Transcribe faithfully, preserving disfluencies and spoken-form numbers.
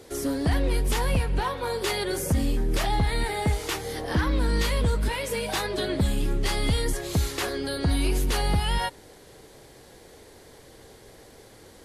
So let me tell you about my little secret. I'm a little crazy underneath this, underneath this.